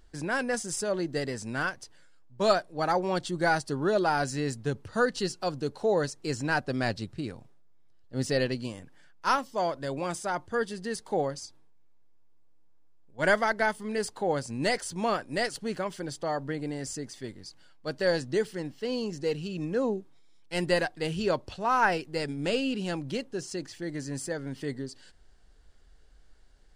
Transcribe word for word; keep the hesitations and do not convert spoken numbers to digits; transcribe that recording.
It's not necessarily that it's not, but what I want you guys to realize is the purchase of the course is not the magic pill. Let me say that again. I thought that once I purchased this course, whatever I got from this course, next month, next week, I'm finna start bringing in six figures. But there's different things that he knew and that, that he applied that made him get the six figures and seven figures.